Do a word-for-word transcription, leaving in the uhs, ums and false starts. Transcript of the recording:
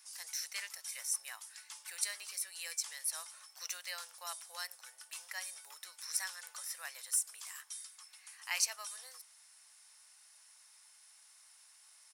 한 두 대를 터뜨렸으며 교전이 계속 이어지면서 구조대원과 보안군, 민간인 모두 부상한 것으로 알려졌습니다. 알샤바브는